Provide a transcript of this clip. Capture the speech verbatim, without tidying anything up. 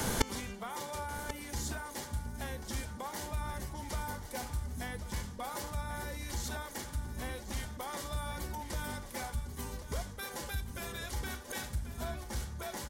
De bala e chave, é de bala com baca, é de bala e chave, é de bala com baca.